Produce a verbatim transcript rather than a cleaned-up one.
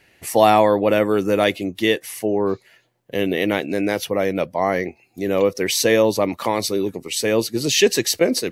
flour, whatever that I can get for, and and, I, and then that's what I end up buying. You know, if there's sales, I'm constantly looking for sales because the shit's expensive.